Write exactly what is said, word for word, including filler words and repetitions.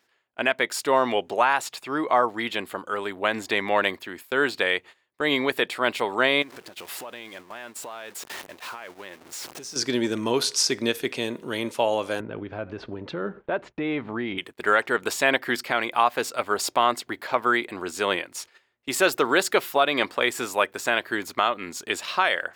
An epic storm will blast through our region from early Wednesday morning through Thursday, bringing with it torrential rain, potential flooding and landslides, and high winds. This is going to be the most significant rainfall event that we've had this winter. That's Dave Reed, the director of the Santa Cruz County Office of Response, Recovery, and Resilience. He says the risk of flooding in places like the Santa Cruz Mountains is higher